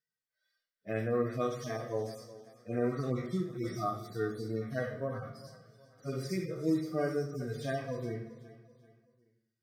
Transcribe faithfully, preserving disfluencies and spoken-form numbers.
And there were twelve chapels, and there was only two police officers in the entire courthouse. So to see the police presence in the chapels